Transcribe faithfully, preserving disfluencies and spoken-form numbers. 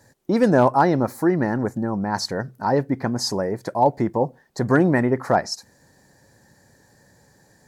Even though I am a free man with no master, I have become a slave to all people to bring many to Christ.